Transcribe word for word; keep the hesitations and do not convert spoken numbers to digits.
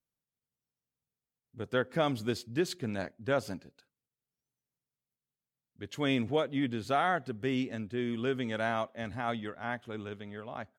But there comes this disconnect, doesn't it? Between what you desire to be and do, living it out, and how you're actually living your life.